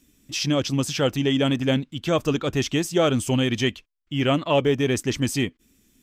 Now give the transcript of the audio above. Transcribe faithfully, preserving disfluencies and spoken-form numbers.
geçişine açılması şartıyla ilan edilen iki haftalık ateşkes yarın sona erecek. İran A B D restleşmesi.